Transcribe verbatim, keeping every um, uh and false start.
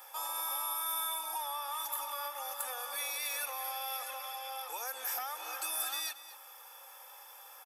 الله أكبر كبيرا والحمد لله.